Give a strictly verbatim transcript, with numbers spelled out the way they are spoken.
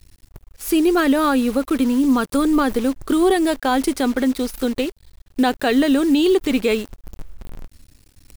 సినిమాలో ఆ యువకుడిని మతోన్మాదులు క్రూరంగా కాల్చి చంపడం చూస్తుంటే నా కళ్ళలో నీళ్ళు తిరిగాయి.